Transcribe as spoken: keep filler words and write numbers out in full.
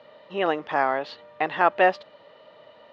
healing powers and how best